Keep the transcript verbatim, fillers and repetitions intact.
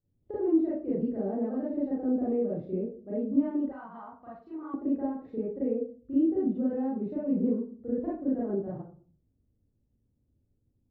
अष्टविंशत्यधिक नवदशशतं तमे वर्षे वैज्ञानिकाः पश्चिमाफ्रिका क्षेत्रे पीतज्वर विषविधिं पृथक् कृतवन्तः।